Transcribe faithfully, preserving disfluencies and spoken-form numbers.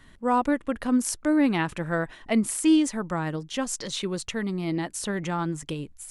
Robert would come spurring after her and seize her bridle just as she was turning in at Sir John's gates.